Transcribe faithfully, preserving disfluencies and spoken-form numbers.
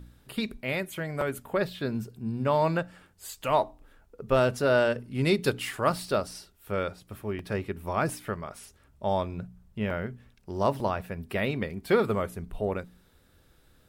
keep answering those questions non-stop. But uh, you need to trust us first before you take advice from us on, you know, love life and gaming, two of the most important